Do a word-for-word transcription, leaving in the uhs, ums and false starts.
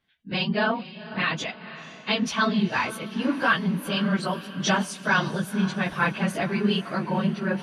Mango magic. I'm telling you guys, if you've gotten insane results just from listening to my podcast every week or going through a